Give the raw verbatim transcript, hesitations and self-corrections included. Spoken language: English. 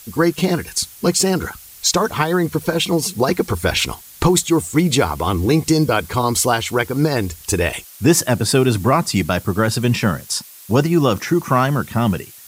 Great candidates, like Sandra. Start hiring professionals like a professional. Post your free job on linkedin dot com slash recommend today. This episode is brought to you by Progressive Insurance. Whether you love true crime or comedy,